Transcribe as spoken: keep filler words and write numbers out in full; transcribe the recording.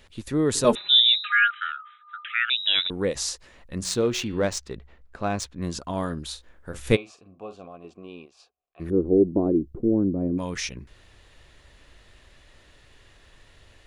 She threw herself on the wrists, and so she rested, clasped in his arms, her face and bosom on his knees, and her whole body torn by emotion.